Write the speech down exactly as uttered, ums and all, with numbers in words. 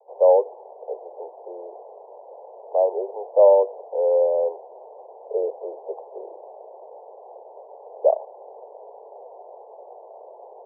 installed. As you can see, mine is installed, and it is three sixty. So